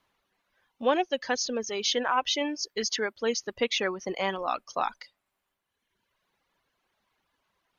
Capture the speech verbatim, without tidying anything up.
One of the customization options is to replace the picture with an analog clock.